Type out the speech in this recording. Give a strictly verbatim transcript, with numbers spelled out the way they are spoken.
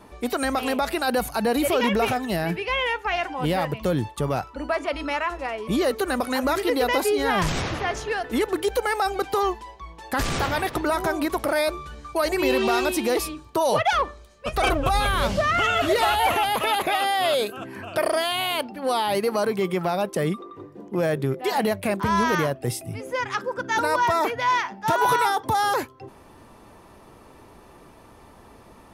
Itu nembak-nembakin ada ada rifle kan di belakangnya. Bibi kan ada fire mode. Iya betul, coba. Berubah jadi merah guys. Iya itu nembak-nembakin di atasnya. Bisa, bisa shoot. Iya begitu memang betul. Kaki tangannya ke belakang oh. gitu keren. Wah ini mirip Wih. banget sih guys. Tuh. Waduh, terbang. Yeay. Keren. Wah ini baru G G banget coy. Waduh, ini ada camping ah, juga di atas nih. Mister, aku ketahuan. Kenapa? Tidak. Kamu kenapa?